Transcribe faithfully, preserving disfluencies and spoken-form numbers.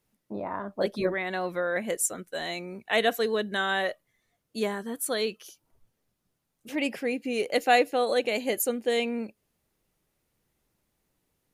Yeah. Like, like you ran over or hit something. I definitely would not. Yeah, that's like pretty creepy. If I felt like I hit something